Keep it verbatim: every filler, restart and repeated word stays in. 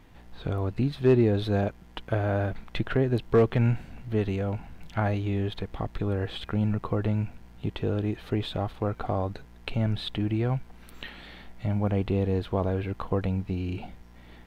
So with these videos, that uh, to create this broken video, I used a popular screen recording utility, free software called Cam Studio. And what I did is, while I was recording the